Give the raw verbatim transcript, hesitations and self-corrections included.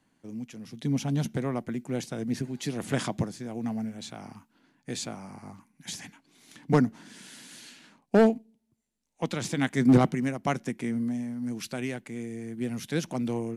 mucho en los últimos años, pero la película esta de Mizoguchi refleja, por decir de alguna manera, esa, esa escena. Bueno, o otra escena que, de la primera parte que me, me gustaría que vieran ustedes, cuando